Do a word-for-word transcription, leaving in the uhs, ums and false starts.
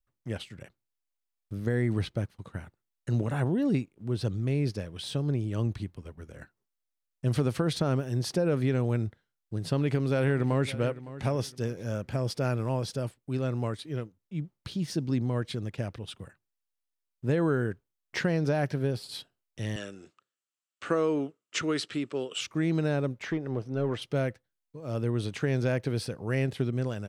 yesterday. Very respectful crowd. And what I really was amazed at was so many young people that were there. And for the first time, instead of, you know, when when somebody comes out here to march about Palestine, uh, Palestine and all this stuff, we let them march, you know, you peaceably march in the Capitol Square. There were trans activists and pro-choice people screaming at them, treating them with no respect. Uh, there was a trans activist that ran through the middle and